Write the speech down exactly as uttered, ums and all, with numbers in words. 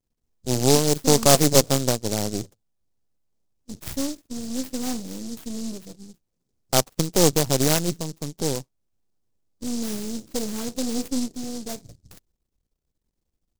तो वो मेरे को काफी पसंद है फिलहाल। अच्छा, मैंने सुना नहीं, मैंने सुनेंगे जरूर। आप सुनते हो क्या हरियाणवी सॉन्ग सुनते हो? नहीं, फिलहाल तो नहीं सुनती हूँ, बट